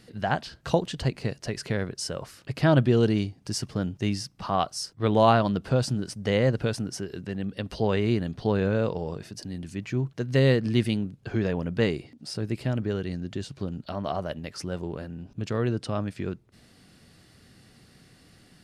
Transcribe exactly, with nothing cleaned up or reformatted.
that, culture take care, takes care of itself. Accountability, discipline, these parts rely on the person that's there, the person that's a, an employee, an employer, or if it's an individual, that they're living who they want to be. So the accountability and the discipline are, are that next level. And majority of the time, if you're